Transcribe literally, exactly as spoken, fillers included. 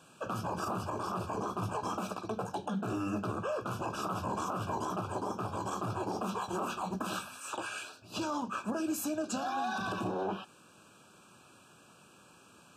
Yo, ladies and gentlemen.